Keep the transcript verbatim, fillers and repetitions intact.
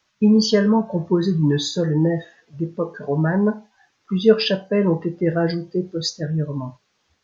Initialement composée d'une seule nef d'époque romane, plusieurs chapelles ont été rajoutées postérieurement.